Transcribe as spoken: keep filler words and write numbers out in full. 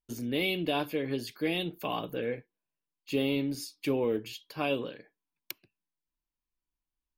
It was named after his grandfather, James George Tyler.